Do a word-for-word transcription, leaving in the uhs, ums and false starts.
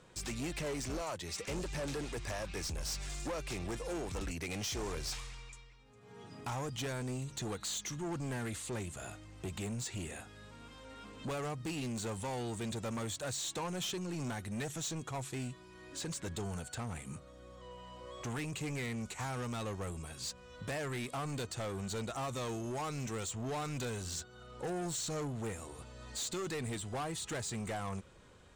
It's the U K's largest independent repair business, working with all the leading insurers. Our journey to extraordinary flavour begins here, where our beans evolve into the most astonishingly magnificent coffee since the dawn of time, drinking in caramel aromas, berry undertones and other wondrous wonders. Also Will stood in his wife's dressing gown